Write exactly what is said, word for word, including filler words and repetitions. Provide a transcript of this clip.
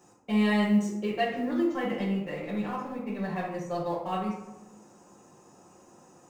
And it that can really play to anything. I mean, often we think of a heaviness level, obvious